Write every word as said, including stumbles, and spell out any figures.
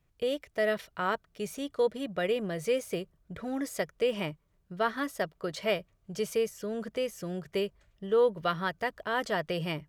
एक तरफ़ आप किसी को भी बड़े मज़े से, ढूंढ़ सकते हैं, वहाँ सब कुछ है, जिसे सूंघते सूंघते, लोग वहाँ तक आ जाते हैं